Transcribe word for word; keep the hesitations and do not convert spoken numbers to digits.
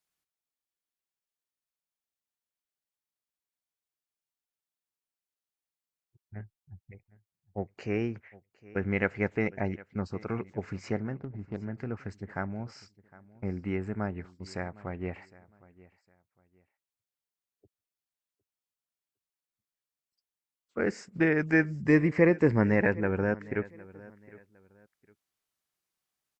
Ah, ok, pues mira, fíjate, ahí- nosotros oficialmente, oficialmente lo festejamos el diez de mayo, o sea, fue ayer. Pues de, de, de diferentes maneras, la verdad, creo.